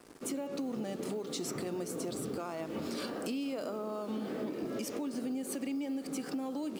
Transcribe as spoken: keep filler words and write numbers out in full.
Литературная творческая мастерская и э, использование современных технологий.